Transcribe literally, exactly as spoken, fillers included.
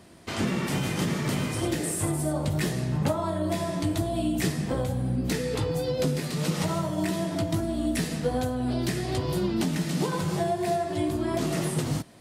Burn.